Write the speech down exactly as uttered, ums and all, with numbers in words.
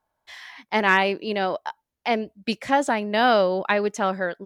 And I, you know, and because I know, I would tell her,